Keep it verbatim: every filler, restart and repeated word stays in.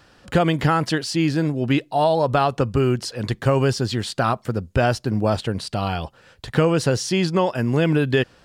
Upcoming concert season will be all about the boots, and Tecovas is your stop for the best in Western style. Tecovas has seasonal and limited edition